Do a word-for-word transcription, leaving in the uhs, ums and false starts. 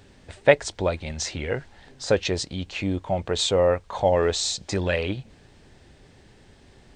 effects plugins here, such as E Q, compressor, chorus, delay.